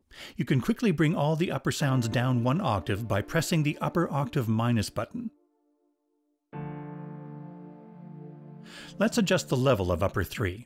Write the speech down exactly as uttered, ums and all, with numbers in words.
You can quickly bring all the upper sounds down one octave by pressing the upper octave minus button. Let's adjust the level of upper three.